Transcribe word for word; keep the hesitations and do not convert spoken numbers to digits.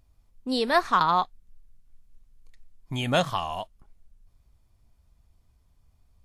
你们好。你们好。